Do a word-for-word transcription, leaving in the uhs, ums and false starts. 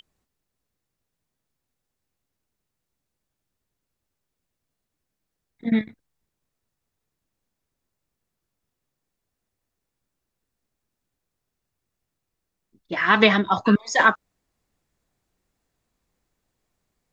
Mhm. Ja, wir haben auch Gemüse ab.